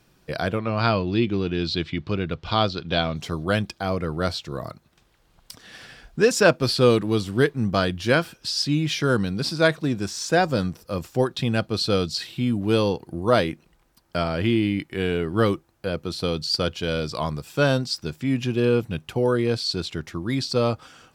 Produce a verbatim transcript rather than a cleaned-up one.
I don't know how illegal it is if you put a deposit down to rent out a restaurant. This episode was written by Jeff C. Sherman. This is actually the seventh of fourteen episodes he will write. Uh, he uh, wrote episodes such as On the Fence, The Fugitive, Notorious, Sister Teresa,